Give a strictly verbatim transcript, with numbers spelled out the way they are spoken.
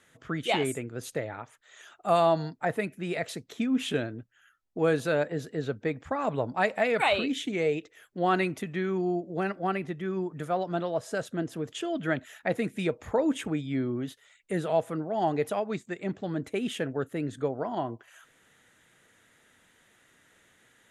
appreciating yes. the staff. Um, I think the execution was uh, is is a big problem. I, I appreciate right. wanting to do when wanting to do developmental assessments with children. I think the approach we use is often wrong. It's always the implementation where things go wrong.